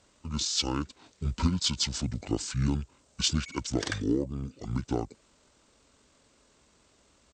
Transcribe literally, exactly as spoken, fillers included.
Tageszeit, um Pilze zu fotografieren, ist nicht etwa am Morgen, am Mittag